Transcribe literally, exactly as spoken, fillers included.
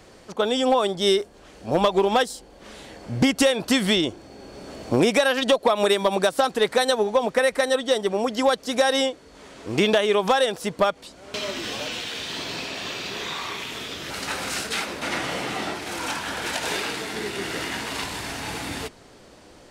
n'iyi nkongi mu maguru mashya. B T N T V mu igaraje ryo kwa Muremba mu gasantere ka Nyabugogo mu karere ka Nyarugenge mu mujyi wa Kigali. Ndindahiro Valence Papi.